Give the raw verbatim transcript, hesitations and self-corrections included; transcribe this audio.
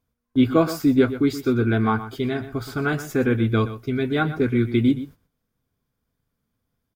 I costi di acquisto delle macchine possono essere ridotti mediante il riutilizzo